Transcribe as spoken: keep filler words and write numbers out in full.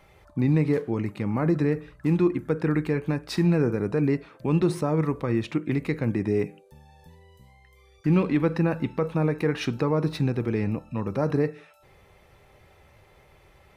ನಿನ್ನೆಗೆ ಹೋಲಿಕೆ ಮಾಡಿದರೆ ಇಂದು ಇಪ್ಪತ್ತೆರಡು ಕ್ಯಾರೆಟ್ನ ಚಿನ್ನದ ದರದಲ್ಲಿ ಒಂದು ಸಾವಿರ ರೂಪಾಯಿಯಷ್ಟು ಇಳಿಕೆ ಕಂಡಿದೆ. ಇನ್ನು ಇವತ್ತಿನ ಇಪ್ಪತ್ನಾಲ್ಕು ಕ್ಯಾರೆಟ್ ಶುದ್ಧವಾದ ಚಿನ್ನದ ಬೆಲೆಯನ್ನು ನೋಡೋದಾದರೆ